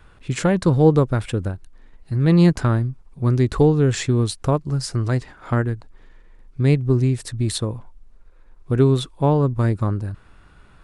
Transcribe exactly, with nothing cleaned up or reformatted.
She tried to hold up after that, and many a time, when they told her she was thoughtless and light-hearted, made believe to be so. But it was all a bygone then.